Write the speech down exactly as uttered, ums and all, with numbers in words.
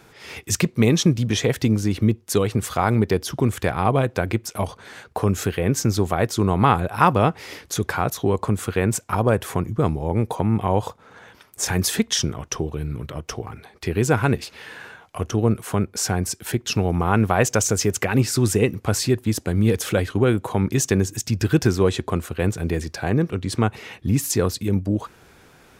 Es gibt Menschen, die beschäftigen sich mit solchen Fragen, mit der Zukunft der Arbeit. Da gibt es auch Konferenzen, so weit, so normal. Aber zur Karlsruher Konferenz Arbeit von übermorgen kommen auch Science-Fiction-Autorinnen und Autoren. Theresa Hannig, Autorin von Science-Fiction-Romanen, weiß, dass das jetzt gar nicht so selten passiert, wie es bei mir jetzt vielleicht rübergekommen ist. Denn es ist die dritte solche Konferenz, an der sie teilnimmt. Und diesmal liest sie aus ihrem Buch